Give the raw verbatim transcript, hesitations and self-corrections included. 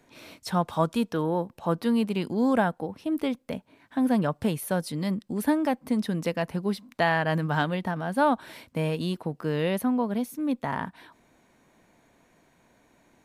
저 버디도 버둥이들이 우울하고 힘들 때 항상 옆에 있어주는 우산 같은 존재가 되고 싶다라는 마음을 담아서 네, 이 곡을 선곡을 했습니다.